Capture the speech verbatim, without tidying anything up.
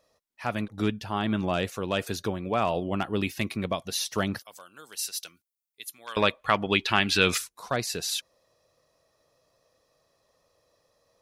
having a good time in life or life is going well, we're not really thinking about the strength of our nervous system. It's more like probably times of crisis.